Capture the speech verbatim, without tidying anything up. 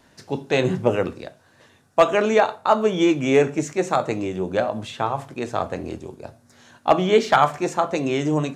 कुत्ते ने पकड़ लिया पकड़ लिया अब ये गियर किसके साथ एंगेज हो गया? अब शाफ्ट के साथ एंगेज हो गया। अब ये शाफ्ट के साथ एंगेज होने